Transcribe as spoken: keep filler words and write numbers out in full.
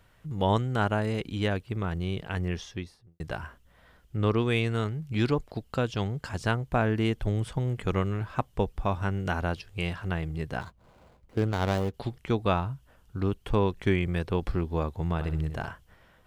먼 나라의 이야기만이 아닐 수 있습니다. 노르웨이는 유럽 국가 중 가장 빨리 동성 결혼을 합법화한 나라 중에 하나입니다. 그 나라의 국교가 루터교임에도 불구하고 말입니다.